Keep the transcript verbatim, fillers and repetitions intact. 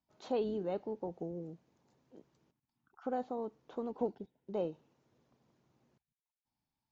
제이 외국어고. 그래서 저는 거기, 네.